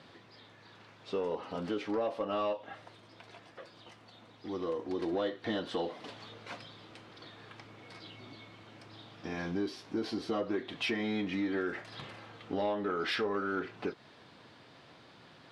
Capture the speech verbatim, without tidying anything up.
So I'm just roughing out with a with a white pencil, and this this is subject to change, either longer or shorter.